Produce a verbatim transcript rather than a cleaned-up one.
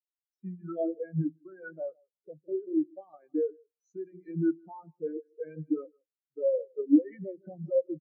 Peter and his friend are completely fine. They're sitting in this context, and the, the, the label comes up and